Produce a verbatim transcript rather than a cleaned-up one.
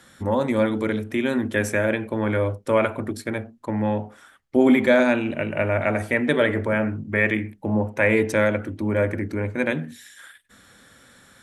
Money o algo por el estilo, en el que se abren como los, todas las construcciones como públicas al- al- a la, a la gente para que puedan ver cómo está hecha la estructura, la arquitectura en general.